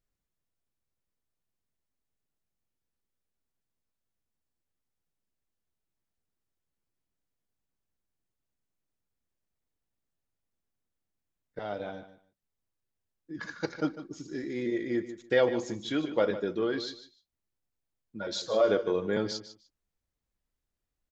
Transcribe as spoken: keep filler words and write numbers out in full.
Caraca. E, e tem algum sentido quarenta e dois na história, pelo menos?